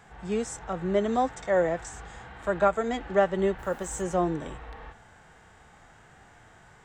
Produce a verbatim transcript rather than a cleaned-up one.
Use of minimal tariffs for government revenue purposes only.